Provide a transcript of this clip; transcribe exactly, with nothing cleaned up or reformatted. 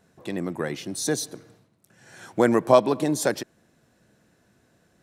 immigration system. When Republicans such as